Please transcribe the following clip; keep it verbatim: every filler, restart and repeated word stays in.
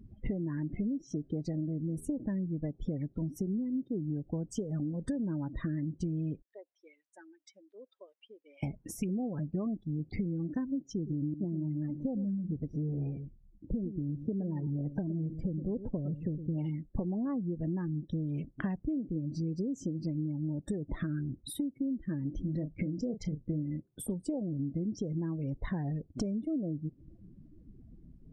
Tunan Tunisi Gajan Le Setan Yuba Tier Donsi Nangi Yugo Jie Woduna Watanji. Simo Yongi Tuyong Gamajiri Yang Jena Yubaji. Tindi Himalaya Tame Tendo To Shugen, Pomonga Yuba Namgi, Katin Din Jiri Xinren Yang Wodru Tang, Sui Gun Tan Ting Re Kun Jie Che Dun, Su Jie Wen Dun Jie Na Wei Tai, Zhen Ju Ne